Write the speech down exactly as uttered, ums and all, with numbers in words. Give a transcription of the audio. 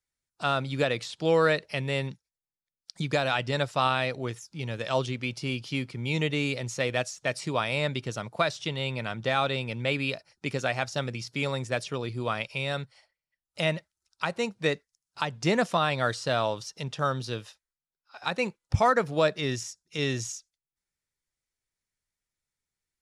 um, you got to explore it, and then you've got to identify with, you know, the L G B T Q community and say that's that's who I am because I'm questioning and I'm doubting, and maybe because I have some of these feelings, that's really who I am. And I think that identifying ourselves in terms of, I think part of what is is